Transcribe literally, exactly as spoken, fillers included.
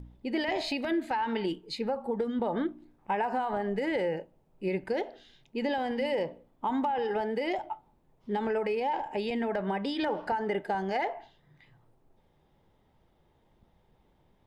இதில் சிவன் ஃபேமிலி, சிவ குடும்பம் அழகாக வந்து இருக்குது. இதில் வந்து அம்பாள் வந்து நம்மளுடைய ஐயனோட மடியில் உட்கார்ந்துருக்காங்க.